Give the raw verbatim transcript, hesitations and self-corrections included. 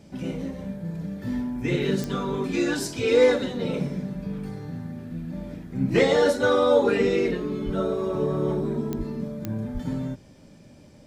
There's no use giving in, and there's no way to know.